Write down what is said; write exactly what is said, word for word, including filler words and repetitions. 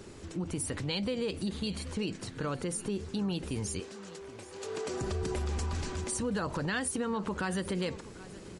Utisak nedelje i hit tweet, protesti i mitinzi. Svuda oko nas imamo pokazatelje